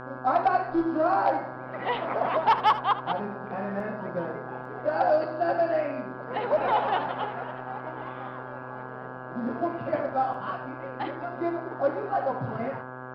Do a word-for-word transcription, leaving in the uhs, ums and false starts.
I like to drive. I didn't, I didn't answer that. No, lemonade. You don't care about hockey. You just give, are you like a plant?